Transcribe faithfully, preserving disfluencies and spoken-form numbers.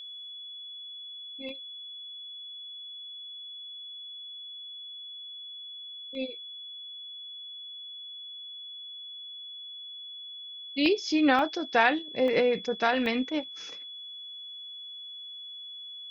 Sí, sí, sí, sí, no, total, eh, eh, totalmente.